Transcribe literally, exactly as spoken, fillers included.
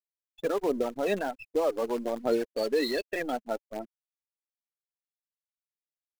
چرا گلدان‌های نقشدار و گلدان‌های ساده یک قیمت هستند؟